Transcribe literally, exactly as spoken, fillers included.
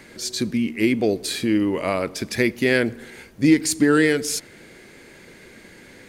to be able to uh, to take in the experience